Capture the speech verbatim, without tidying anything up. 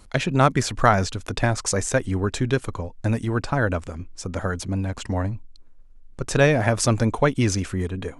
I should not be surprised if the tasks I set you were too difficult and that you were tired of them, said the herdsman next morning. But today I have something quite easy for you to do.